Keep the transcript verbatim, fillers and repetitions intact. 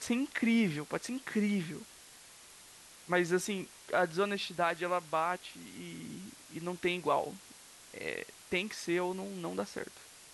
ser incrível, pode ser incrível. Mas assim, a desonestidade ela bate e, e não tem igual. É, tem que ser ou não, não dá certo.